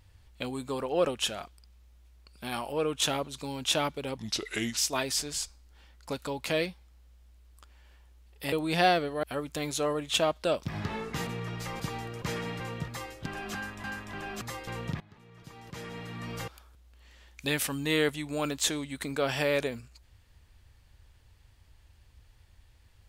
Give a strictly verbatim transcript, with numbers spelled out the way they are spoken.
and we go to auto chop. Now auto chop is going to chop it up into eight slices. Click OK, and here we have it. Right, everything's already chopped up. Then from there, if you wanted to, you can go ahead and